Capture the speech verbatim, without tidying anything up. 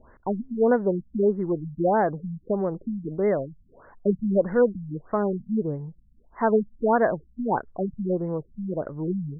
I think one of them Snowy was glad when someone paid the bill, and she had heard them with fine eating, having strata of fat alternating with strata of leaves.